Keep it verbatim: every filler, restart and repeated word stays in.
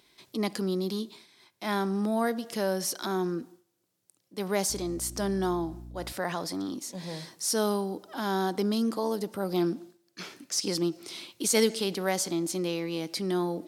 in a community, um, more because um, the residents don't know what fair housing is. Mm-hmm. So uh, the main goal of the program, excuse me, is educate the residents in the area to know